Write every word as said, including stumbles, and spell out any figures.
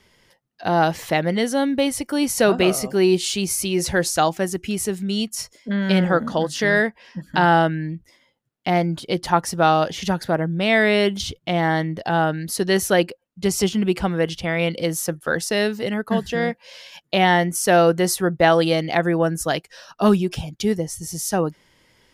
uh, feminism, basically. So oh. basically she sees herself as a piece of meat mm-hmm. in her culture. Mm-hmm. Um, and it talks about, she talks about her marriage. And um, so this like decision to become a vegetarian is subversive in her culture. Mm-hmm. And so this rebellion, everyone's like, oh, you can't do this. This is so